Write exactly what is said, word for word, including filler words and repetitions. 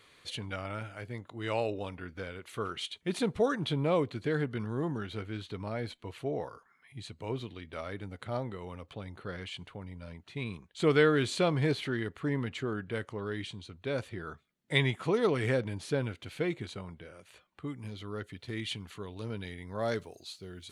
Question, Donna. I think we all wondered that at first. It's important to note that there had been rumors of his demise before. He supposedly died in the Congo in a plane crash in twenty nineteen. So there is some history of premature declarations of death here. And he clearly had an incentive to fake his own death. Putin has a reputation for eliminating rivals. There's